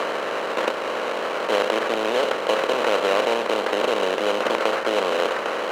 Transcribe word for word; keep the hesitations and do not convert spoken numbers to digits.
Der definiert, was unter Werbung in Printmedien zu verstehen ist.